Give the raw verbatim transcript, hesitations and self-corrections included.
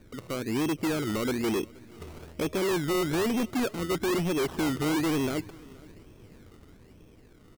European মডেলগুলি। এখানে যে ভোল্টেজটি আগে তৈরি হবে সেই ভোল্টেজের নাম